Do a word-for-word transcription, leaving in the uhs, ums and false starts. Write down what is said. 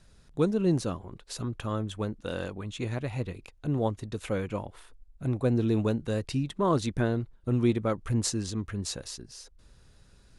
Gwendolyn's aunt sometimes went there when she had a headache and wanted to throw it off, and Gwendolyn went there to eat marzipan and read about princes and princesses.